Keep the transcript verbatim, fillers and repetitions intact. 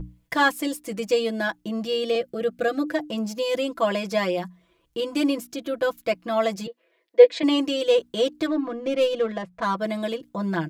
ഖാസിൽ സ്ഥിതിചെയ്യുന്ന ഇന്ത്യയിലെ ഒരു പ്രമുഖ engineering കോളേജായ Indian institute of technology ദക്ഷിണേന്ത്യയിലെ ഏറ്റവും മുൻനിരയിലുള്ള സ്ഥാപനങ്ങളിൽ ഒന്നാണ്.